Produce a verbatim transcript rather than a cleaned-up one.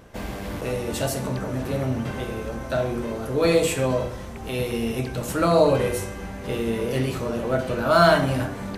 Eh, ya se comprometieron eh, Octavio Argüello, eh, Héctor Flores, eh, el hijo de Roberto Labaña.